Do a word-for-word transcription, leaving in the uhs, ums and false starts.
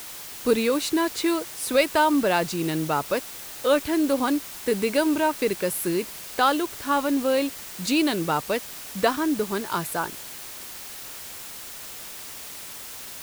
پریوشنا چھُ سویتامبراجینن باپتھ ٲٹھن دۄہَن تہٕ دِگمبرا فرقس سۭتۍ تعلُق تھاوَن وٲلۍ جینن باپتھ دہَن دۄہَن آسان۔